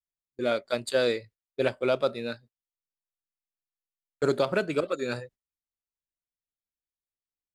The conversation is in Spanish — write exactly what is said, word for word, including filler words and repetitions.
de la cancha de, de la escuela de patinaje. Pero tú has practicado patinaje.